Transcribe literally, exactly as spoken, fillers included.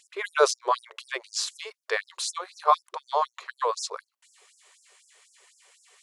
Peter doesn't mind getting his feet damp, so he hopped along carelessly.